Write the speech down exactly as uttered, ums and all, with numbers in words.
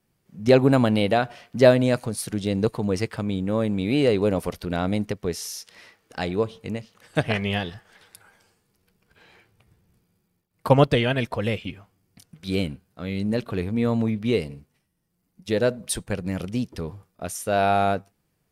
de alguna manera ya venía construyendo como ese camino en mi vida y bueno, afortunadamente pues ahí voy en él. Genial. ¿Cómo te iba en el colegio? Bien, a mí en el colegio me iba muy bien. Yo era súper nerdito, hasta